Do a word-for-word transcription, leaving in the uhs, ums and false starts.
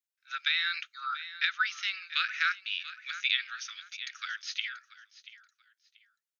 The band were everything but happy with the end result, declared Steer.